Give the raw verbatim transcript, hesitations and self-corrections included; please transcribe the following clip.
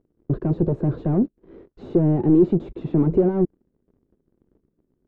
מחקר שאתה עושה עכשיו, שאני אישית כששמעתי עליו,